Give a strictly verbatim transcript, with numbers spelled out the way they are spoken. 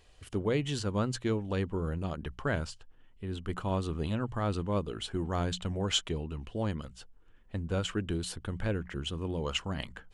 If the wages of unskilled labor are not depressed, it is because of the enterprise of others who rise to more skilled employments, and thus reduce the competitors of the lowest rank.